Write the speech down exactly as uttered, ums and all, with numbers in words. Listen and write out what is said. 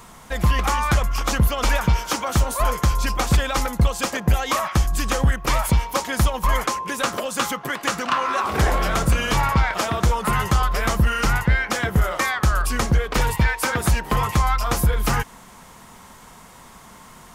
Les grilles stop, j'ai besoin d'air, j'suis pas chanceux. J'ai pas là même quand j'étais derrière. D J repeat, fuck les envieux. Deuxième projet, je pétais de molaires. Rien dit, rien entendu, rien vu, never. Tu me détestes, c'est réciproque, un selfie.